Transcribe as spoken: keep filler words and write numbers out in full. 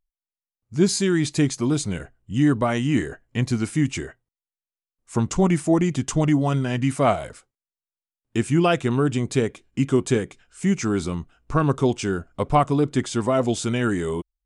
This series takes the listener, year by year, into the future. From twenty forty to twenty-one ninety-five. If you like emerging tech, ecotech, futurism, permaculture, apocalyptic survival scenarios,